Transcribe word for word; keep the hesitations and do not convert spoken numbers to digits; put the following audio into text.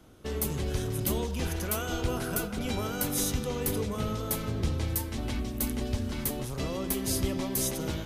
В долгих травах обнимать седой туман, вровень с небом стать.